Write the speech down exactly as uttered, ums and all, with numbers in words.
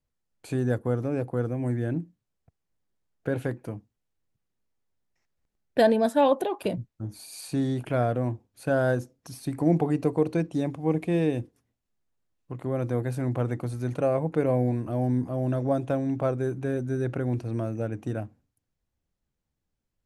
Sí, de acuerdo, de acuerdo, muy bien. Perfecto. ¿Te animas a otra o qué? Sí, claro. O sea, es- estoy como un poquito corto de tiempo porque, porque bueno, tengo que hacer un par de cosas del trabajo, pero aún, aún, aún aguantan un par de, de, de- de preguntas más. Dale, tira.